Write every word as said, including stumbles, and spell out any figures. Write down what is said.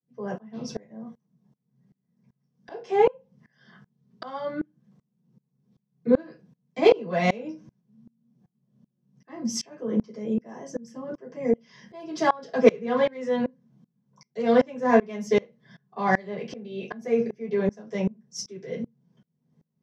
people at my house right now. Okay. Um. Anyway. I'm struggling today, you guys. I'm so unprepared. Mannequin challenge. Okay, the only reason, the only things I have against it are that it can be unsafe if you're doing something stupid.